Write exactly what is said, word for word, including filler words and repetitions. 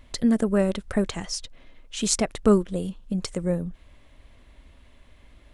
Another word of protest, she stepped boldly into the room.